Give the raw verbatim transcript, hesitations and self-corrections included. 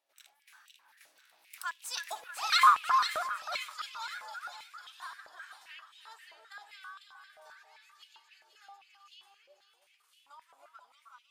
같이 어?